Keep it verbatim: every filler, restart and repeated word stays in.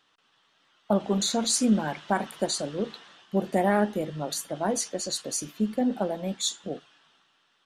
El Consorci Mar Parc de Salut portarà a terme els treballs que s'especifiquen a l'annex u.